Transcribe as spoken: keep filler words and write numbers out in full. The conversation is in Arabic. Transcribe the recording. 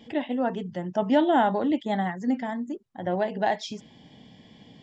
فكرة حلوة جدًا. طب يالّا باقول لِك إيه، أنا هاعزمِك عندي، أدوّقِك بقى تشيز